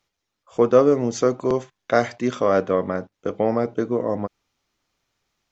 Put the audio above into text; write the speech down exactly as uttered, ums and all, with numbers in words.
خدا به موسی گفت قحطی خواهد آمد، به قومت بگو آماده